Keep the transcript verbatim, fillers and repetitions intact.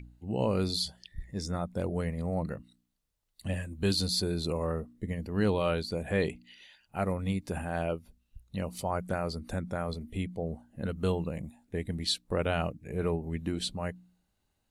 was is not that way any longer. And businesses are beginning to realize that, hey, I don't need to have, you know, five thousand, ten thousand people in a building. They can be spread out. It'll reduce my